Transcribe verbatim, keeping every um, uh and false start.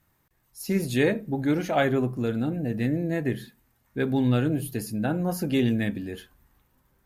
Sizce bu görüş ayrılıklarının nedeni nedir ve bunların üstesinden nasıl gelinebilir?